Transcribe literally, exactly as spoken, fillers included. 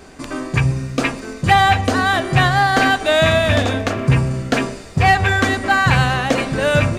Love, I love her. Everybody loves